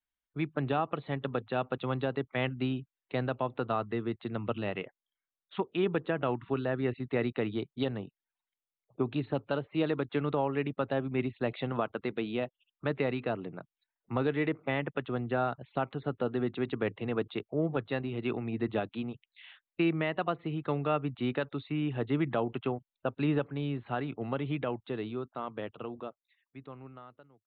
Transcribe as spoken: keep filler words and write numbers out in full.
ਵੀ ਪੰਜਾਹ ਪ੍ਰਸੈਂਟ ਬੱਚਾ ਪਚਵੰਜਾ ਤੇ ਪੈਂਹਠ ਦੀ ਕਹਿੰਦਾ ਭਾਵ ਤਾਦਾਦ ਦੇ ਵਿੱਚ ਨੰਬਰ ਲੈ ਰਿਹਾ। ਸੋ ਇਹ ਬੱਚਾ ਡਾਊਟਫੁੱਲ ਹੈ ਵੀ ਅਸੀਂ ਤਿਆਰੀ ਕਰੀਏ ਜਾਂ ਨਹੀਂ, ਕਿਉਂਕਿ ਸੱਤਰ ਅੱਸੀ ਵਾਲੇ ਬੱਚੇ ਨੂੰ ਤਾਂ ਆਲਰੇਡੀ ਪਤਾ ਵੀ ਮੇਰੀ ਸਿਲੈਕਸ਼ਨ ਵੱਟ ਤੇ ਪਈ ਹੈ, ਮੈਂ ਤਿਆਰੀ ਕਰ ਲੈਣਾ। ਮਗਰ ਜਿਹੜੇ ਪੈਂਹਠ ਪਚਵੰਜਾ ਸੱਠ ਸੱਤਰ ਦੇ ਵਿੱਚ ਵਿੱਚ ਬੈਠੇ ਨੇ ਬੱਚੇ, ਉਹ ਬੱਚਿਆਂ ਦੀ ਹਜੇ ਉਮੀਦ ਜਾਗੀ ਨਹੀਂ। ਅਤੇ ਮੈਂ ਤਾਂ ਬਸ ਇਹੀ ਕਹੂੰਗਾ ਵੀ ਜੇਕਰ ਤੁਸੀਂ ਹਜੇ ਵੀ ਡਾਊਟ 'ਚੋਂ ਤਾਂ ਪਲੀਜ਼ ਆਪਣੀ ਸਾਰੀ ਉਮਰ ਹੀ ਡਾਊਟ 'ਚ ਰਹੀਓ ਤਾਂ ਬੈਟਰ ਰਹੂਗਾ ਵੀ ਤੁਹਾਨੂੰ ਨਾ ਤਾਂ ਨੌਕਰੀ